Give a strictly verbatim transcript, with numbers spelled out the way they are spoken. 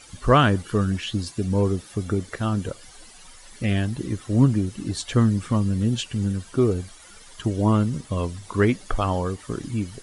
Pride furnishes the motive for good conduct, and, if wounded, is turned from an instrument of good to one of great power for evil.